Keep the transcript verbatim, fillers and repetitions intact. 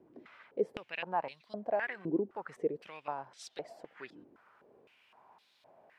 e sto per andare a incontrare un gruppo che si ritrova spesso qui.